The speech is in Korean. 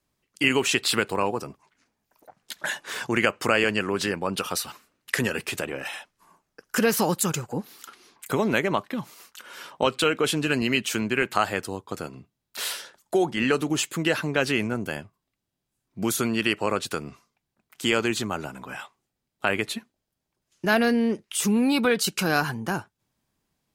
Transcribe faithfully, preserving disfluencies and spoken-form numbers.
일곱 시에 집에 돌아오거든. 우리가 브라이언이 로지에 먼저 가서 그녀를 기다려야 해. 그래서 어쩌려고? 그건 내게 맡겨. 어쩔 것인지는 이미 준비를 다 해두었거든. 꼭 일러두고 싶은 게 한 가지 있는데 무슨 일이 벌어지든 끼어들지 말라는 거야. 알겠지? 나는 중립을 지켜야 한다.